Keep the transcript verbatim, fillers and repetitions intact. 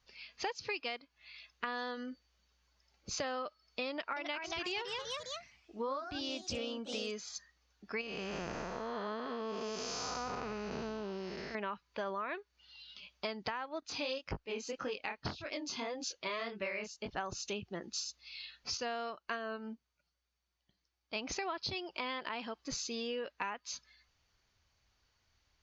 So that's pretty good. Um, so in our, in next, our next video, video, we'll be doing these green. Turn off the alarm. And that will take basically extra intents and various if-else statements. So, um, thanks for watching, and I hope to see you at